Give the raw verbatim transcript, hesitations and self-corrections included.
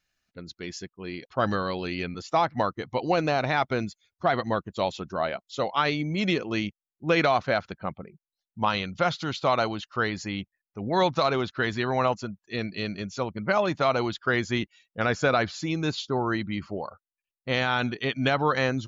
happens basically primarily in the stock market. But when that happens, private markets also dry up. So I immediately laid off half the company. My investors thought I was crazy. The world thought I was crazy. Everyone else in, in, in, in Silicon Valley thought I was crazy. And I said, I've seen this story before. And it never ends